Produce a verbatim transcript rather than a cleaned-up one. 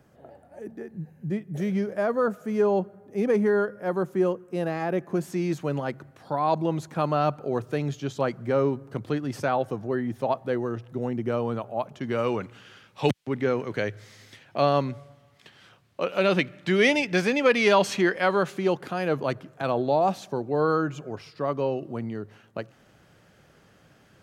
Do, do you ever feel, anybody here ever feel inadequacies when like problems come up or things just like go completely south of where you thought they were going to go and ought to go and hope would go? Okay. Um, another thing, do any, does anybody else here ever feel kind of like at a loss for words or struggle when you're like